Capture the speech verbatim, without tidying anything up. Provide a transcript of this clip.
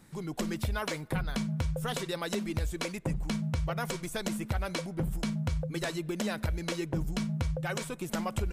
Gumi come china renkana. Fresh de my yebi na so many teku. But that for be say me sikana me bu befu. Me ya yegbeni anka me me yegbevu. Gary so kiss na mato